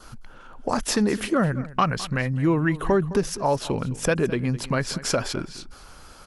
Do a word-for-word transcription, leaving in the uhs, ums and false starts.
Watson, if you are an honest man, you will record this also and set it against my successes.